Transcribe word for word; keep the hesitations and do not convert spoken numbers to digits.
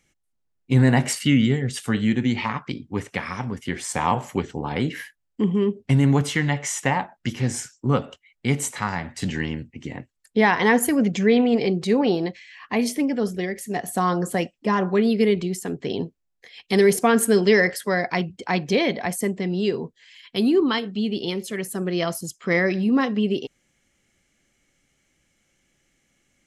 in the next few years for you to be happy with God, with yourself, with life. Mm-hmm. And then what's your next step? Because look, it's time to dream again. Yeah. And I would say with dreaming and doing, I just think of those lyrics in that song. It's like, God, when are you going to do something? And the response in the lyrics were, I, I did, I sent them you. And you might be the answer to somebody else's prayer. You might be the